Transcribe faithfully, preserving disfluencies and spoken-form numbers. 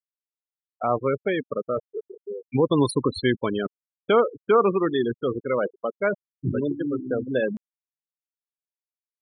А ВФ и протаскивают. Вот оно, сука, все и понятно. Все, все разрулили, все, закрывайте подкаст. Зачем мы, блядь?